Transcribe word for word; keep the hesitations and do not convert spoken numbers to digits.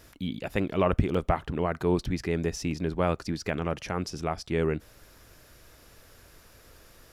he, I think a lot of people have backed him to add goals to his game this season as well, because he was getting a lot of chances last year. And